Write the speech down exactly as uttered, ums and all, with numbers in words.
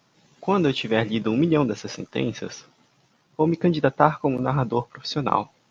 Quando eu tiver lido um milhão dessas sentenças, vou me candidatar como narrador profissional.